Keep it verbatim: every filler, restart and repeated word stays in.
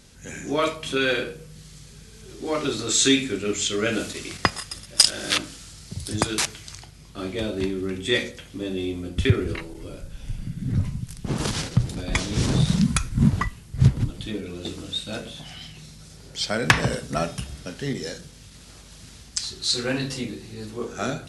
What, uh, what is the secret of serenity? Uh, is it, I gather you reject many material uh, values, materialism as such? Surrender, not material. S serenity is what? Huh?